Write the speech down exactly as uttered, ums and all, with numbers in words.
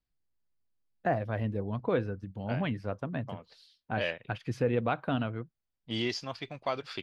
É, vai render alguma coisa, de bom ou É, ruim, exatamente. pronto. Acho, É, acho que seria bacana, viu? e esse não fica um quadro